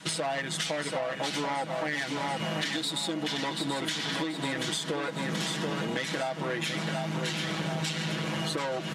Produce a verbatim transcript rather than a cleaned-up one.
side as part of our overall plan to disassemble the locomotive completely and restore it and make it operational. So